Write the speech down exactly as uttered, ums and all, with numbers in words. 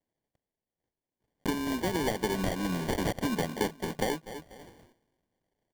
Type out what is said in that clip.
Un nivel de adrenalina